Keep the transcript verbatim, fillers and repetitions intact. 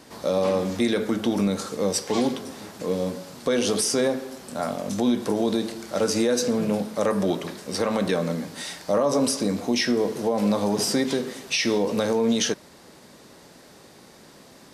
біля культурних споруд, перш за все, будуть проводити роз'яснювальну роботу з громадянами. Разом з тим, хочу вам наголосити, що найголовніше